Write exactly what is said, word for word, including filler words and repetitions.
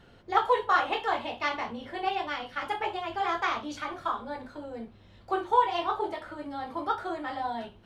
แล้วคุณปล่อยให้เกิดเหตุการณ์แบบนี้ขึ้นได้ยังไงคะจะเป็นยังไงก็แล้วแต่ดิฉันขอเงินคืนคุณพูดเองว่าคุณจะคืนเงินคุณก็คืนมาเลย